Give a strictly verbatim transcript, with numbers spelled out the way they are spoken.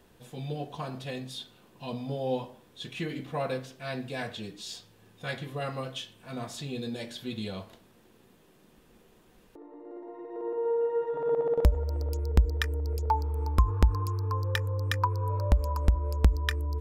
for more content on more security products and gadgets. Thank you very much, and I'll see you in the next video.